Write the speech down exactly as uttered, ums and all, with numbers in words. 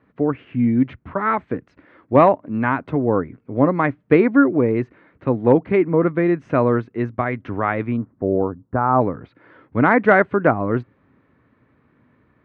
for huge profits? Well, not to worry. One of my favorite ways to locate motivated sellers is by driving for dollars. When I drive for dollars,